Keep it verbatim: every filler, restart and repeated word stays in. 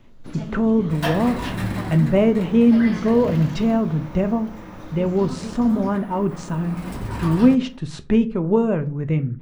He told the wolf and bade him go and tell the devil there was someone outside who wished to speak a word with him.